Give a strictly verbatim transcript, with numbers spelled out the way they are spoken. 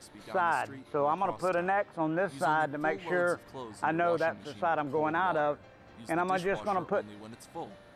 side. So I'm going to put an X on this side to make sure I know that's the side I'm going out of. And I'm just going to put